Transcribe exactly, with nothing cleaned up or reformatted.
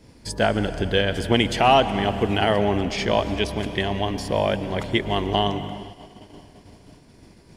Stabbing it to death. Is when he charged me, I put an arrow on and shot and just went down one side and like hit one lung.